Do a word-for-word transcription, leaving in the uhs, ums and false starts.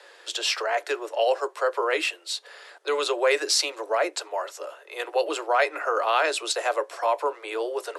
was distracted with all her preparations. There was a way that seemed right to Martha, and what was right in her eyes was to have a proper meal with an